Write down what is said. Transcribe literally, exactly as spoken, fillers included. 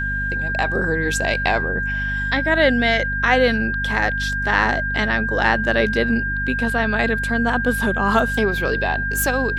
thing I've ever heard her say, ever. I gotta admit, I didn't catch that, and I'm glad that I didn't, because I might have turned the episode off. It was really bad. So